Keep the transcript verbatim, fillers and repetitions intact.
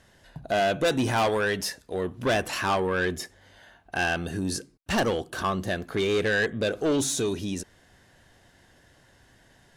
Uh, Bradley Howard, or Brett Howard, um, who's pedal content creator, but also he's